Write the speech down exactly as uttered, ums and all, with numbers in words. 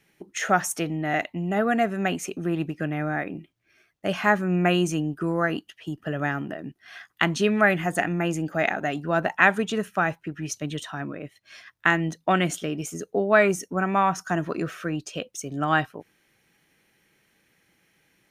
trusting that no one ever makes it really big on their own. They have amazing, great people around them. And Jim Rohn has that amazing quote out there: you are the average of the five people you spend your time with. And honestly, this is always when I'm asked kind of what your three tips in life or